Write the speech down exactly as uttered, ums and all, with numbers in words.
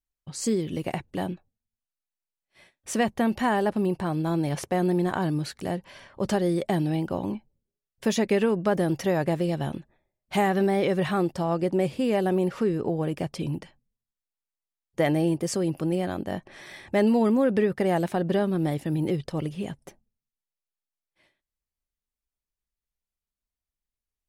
och syrliga äpplen. Svetten pärlar på min panna när jag spänner mina armmuskler och tar i ännu en gång. Försöker rubba den tröga veven. Häver mig över handtaget med hela min sjuåriga tyngd. Den är inte så imponerande, men mormor brukar i alla fall berömma mig för min uthållighet.